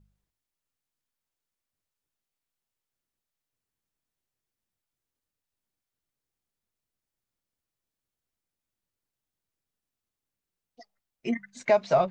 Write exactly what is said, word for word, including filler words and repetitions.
Ja, das gab's auch.